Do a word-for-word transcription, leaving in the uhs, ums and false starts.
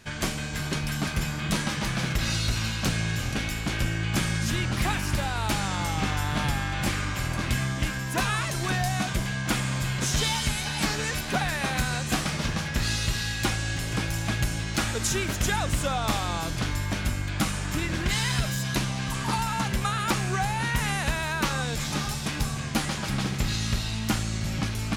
Chief Joseph, he lives on my ranch.